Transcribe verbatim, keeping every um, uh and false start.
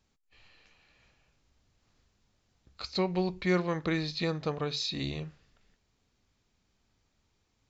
кто был первым президентом россии